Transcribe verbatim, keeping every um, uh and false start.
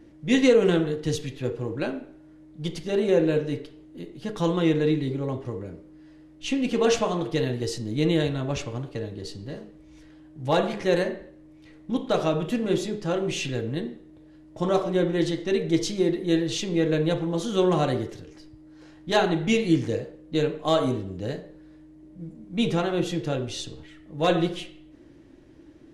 Bir diğer önemli tespit ve problem, gittikleri yerlerdeki kalma yerleriyle ilgili olan problem. Şimdiki Başbakanlık Genelgesi'nde, yeni yayınlanan Başbakanlık Genelgesi'nde valiliklere mutlaka bütün mevsim tarım işçilerinin konaklayabilecekleri geçici yer, yerleşim yerlerinin yapılması zorunlu hale getirildi. Yani bir ilde, diyelim A ilinde bin tane mevsim tarım işçisi var. Valilik